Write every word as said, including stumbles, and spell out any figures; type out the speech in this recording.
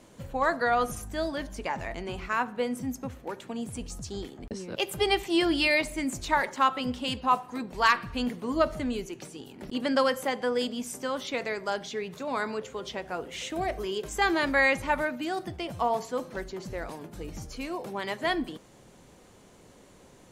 Four girls still live together, and they have been since before twenty sixteen. It's been a few years since chart-topping K-pop group Blackpink blew up the music scene. Even though it's said the ladies still share their luxury dorm, which we'll check out shortly, some members have revealed that they also purchased their own place too, one of them being